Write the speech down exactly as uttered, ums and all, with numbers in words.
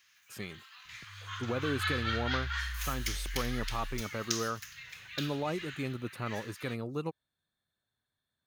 scene. The weather is getting warmer, signs of spring are popping up everywhere, and the light at the end of the tunnel is getting a little